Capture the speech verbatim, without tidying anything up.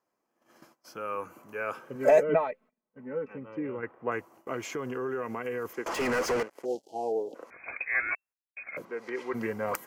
So yeah. At other, night. And the other thing night, too, yeah. like like I was showing you earlier on my A R fifteen, that's only full power. That'd be, it wouldn't be enough.